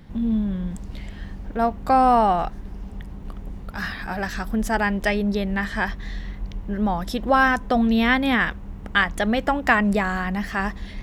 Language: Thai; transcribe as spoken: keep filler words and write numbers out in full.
อืมแล้วก็อ่ะเอาละค่ะคุณสรัญใจเย็นๆนะคะหมอคิดว่าตรงเนี้ยเนี่ยอาจจะไม่ต้องการยานะคะ